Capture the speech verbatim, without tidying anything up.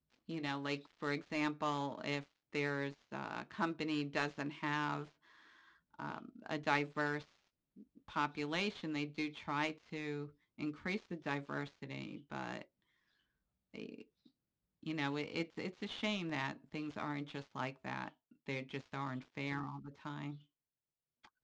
You know, like, for example, if there's a company doesn't have um, a diverse population, they do try to increase the diversity, but they, you know, it, it's it's a shame that things aren't just like that. They just aren't fair all the time.